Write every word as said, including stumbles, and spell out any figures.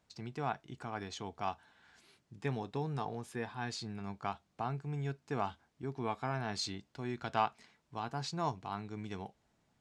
してみてはいかがでしょうか。でもどんな音声配信なのか番組によってはよくわからないしという方、私の番組でも